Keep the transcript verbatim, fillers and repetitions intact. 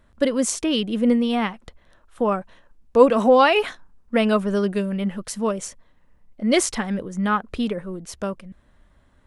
but it was stayed even in the act, for "Boat ahoy!" rang over the lagoon in Hook's voice, and this time it was not Peter who had spoken.